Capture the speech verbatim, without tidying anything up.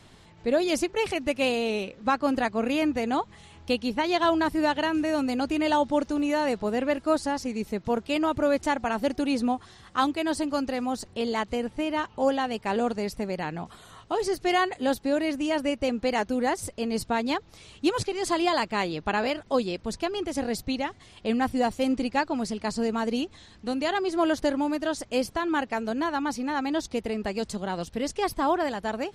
Pero oye, siempre hay gente que va contracorriente, ¿no? Que quizá llega a una ciudad grande donde no tiene la oportunidad de poder ver cosas y dice, ¿por qué no aprovechar para hacer turismo, aunque nos encontremos en la tercera ola de calor de este verano? Hoy se esperan los peores días de temperaturas en España y hemos querido salir a la calle para ver, oye, pues qué ambiente se respira en una ciudad céntrica, como es el caso de Madrid, donde ahora mismo los termómetros están marcando nada más y nada menos que treinta y ocho grados. Pero es que hasta ahora de la tarde